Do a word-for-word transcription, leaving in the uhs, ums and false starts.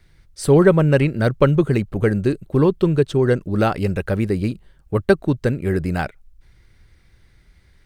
சோழ மன்னரின் நற்பண்புகளைப் புகழ்ந்து குலோத்துங்கச் சோழன் உலா என்ற கவிதையை ஒட்டக்கூத்தன் எழுதினார்.